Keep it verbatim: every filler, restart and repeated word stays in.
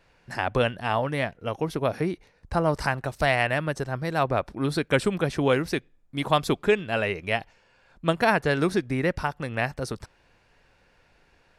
หาเบิร์นเอาท์เนี่ยเราก็รู้สึกว่าเฮ้ยถ้าเราทานกาแฟนะมันจะทำให้เราแบบรู้สึกกระชุ่มกระชวยรู้สึกมีความสุขขึ้นอะไรอย่างเงี้ยมันก็อาจจะรู้สึกดีได้พักหนึ่งนะแต่สุด